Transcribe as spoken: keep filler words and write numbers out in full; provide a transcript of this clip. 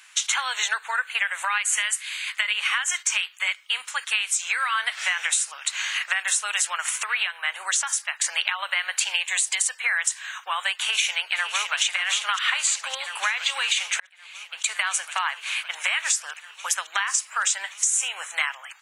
Television reporter Peter de Vries says that he has a tape that implicates Joran van der Sloot. Van der Sloot is one of three young men who were suspects in the Alabama teenager's disappearance while vacationing in Aruba. She vanished on a high school graduation trip in two thousand five, and van der Sloot was the last person seen with Natalie.